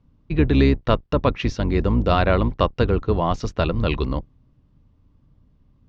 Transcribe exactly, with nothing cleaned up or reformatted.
ചണ്ഡീഗഡിലെ തത്ത പക്ഷി സങ്കേതം ധാരാളം തത്തകൾക്ക് വാസസ്ഥലം നൽകുന്നു.